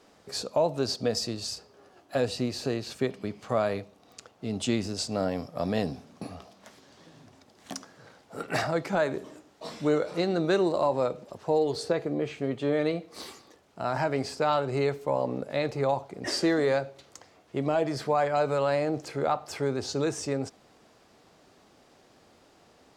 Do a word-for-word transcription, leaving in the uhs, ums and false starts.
Of this message, as he sees fit, we pray in Jesus' name. Amen. Okay, we're in the middle of a, a Paul's second missionary journey. Uh, having started here from Antioch in Syria, he made his way overland through up through the Cilician